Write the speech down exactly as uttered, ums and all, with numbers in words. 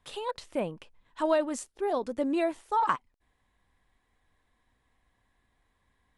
can't think how I was thrilled at the mere thought.